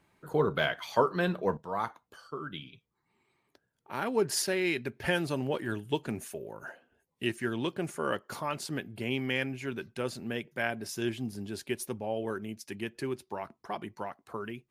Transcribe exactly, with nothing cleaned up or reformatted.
quarterback, Hartman or Brock Purdy? I would say it depends on what you're looking for. If you're looking for a consummate game manager that doesn't make bad decisions and just gets the ball where it needs to get to, it's Brock, probably Brock Purdy.